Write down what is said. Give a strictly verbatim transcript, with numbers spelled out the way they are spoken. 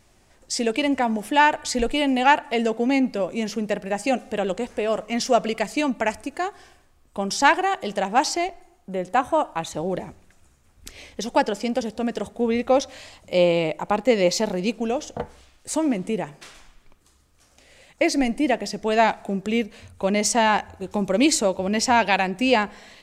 Si lo quieren camuflar, si lo quieren negar, el documento y en su interpretación, pero lo que es peor, en su aplicación práctica, consagra el trasvase del Tajo al Segura. Esos cuatrocientos hectómetros cúbicos, eh, aparte de ser ridículos, son mentira. Es mentira que se pueda cumplir con ese compromiso, con esa garantía